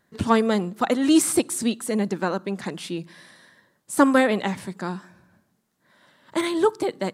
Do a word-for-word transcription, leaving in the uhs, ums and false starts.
deployment for at least six weeks in a developing country, somewhere in Africa. And I looked at that